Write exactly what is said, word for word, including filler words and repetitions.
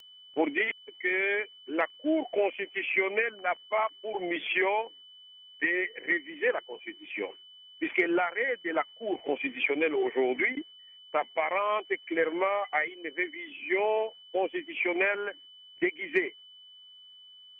pour dire que la Cour constitutionnelle n'a pas pour mission de réviser la Constitution, puisque l'arrêt de la Cour constitutionnelle aujourd'hui s'apparente clairement à une révision constitutionnelle déguisée.